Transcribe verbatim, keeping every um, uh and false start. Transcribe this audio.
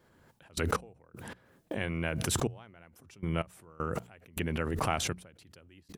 has a cohort. And at the school I'm at, I'm fortunate enough where I can get into every classroom, so I teach at least